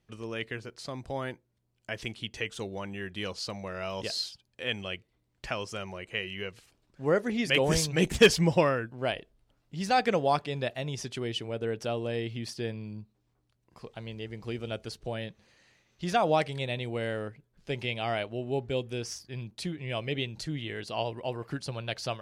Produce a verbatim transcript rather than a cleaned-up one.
to the Lakers at some point. I think he takes a one-year deal somewhere else yeah. and like tells them like, "Hey, you have wherever he's make going, this, make this more right." He's not going to walk into any situation, whether it's L A, Houston, I mean, even Cleveland at this point. He's not walking in anywhere thinking, "All right, well, we'll build this in two, you know, maybe in two years, I'll I'll recruit someone next summer."